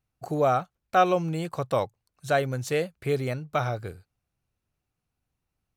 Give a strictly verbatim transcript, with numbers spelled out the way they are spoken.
घुआ तालमनि घटक जाय मोनसे भेरिएन्ट बाहागो।